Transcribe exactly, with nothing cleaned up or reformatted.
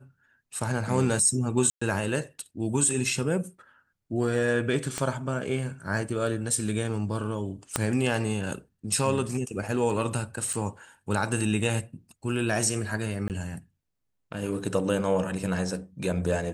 فاحنا نحاول مم. نقسمها جزء للعائلات وجزء للشباب، وبقية الفرح بقى ايه عادي بقى للناس اللي جاية من بره، وفاهمني يعني. ان شاء الله مم. الدنيا تبقى حلوة والارض هتكفي، والعدد اللي جاي هت- كل اللي عايز يعمل حاجة هيعملها يعني. ايوه كده، الله ينور عليك. انا عايزك جنبي يعني